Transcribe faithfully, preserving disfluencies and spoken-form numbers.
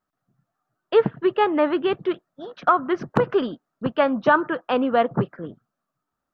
If we can navigate to each of these quickly, we can jump to anywhere quickly.